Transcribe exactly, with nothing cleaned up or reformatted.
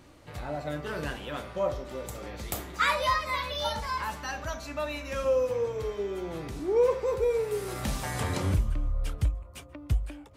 A las aventuras de Dani llevan, por supuesto que sí. ¡Adiós, amigos! ¡Hasta el próximo vídeo!